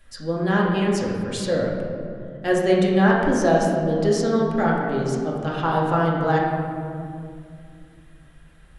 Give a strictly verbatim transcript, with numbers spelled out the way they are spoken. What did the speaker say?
will not answer for syrup, as they do not possess the medicinal properties of the high vine black